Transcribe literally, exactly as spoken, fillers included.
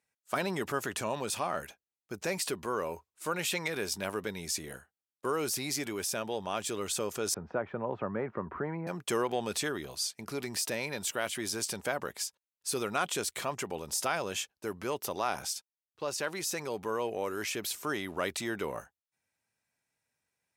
Finding your perfect home was hard, but thanks to Burrow, furnishing it has never been easier. Burrow's easy-to-assemble modular sofas and sectionals are made from premium, durable materials, including stain and scratch-resistant fabrics. So they're not just comfortable and stylish, they're built to last. Plus, every single Burrow order ships free right to your door.